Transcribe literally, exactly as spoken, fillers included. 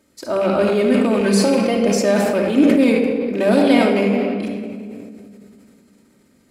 Og, og hjemmegående, så er den, der sørger for indkøb, madlavning,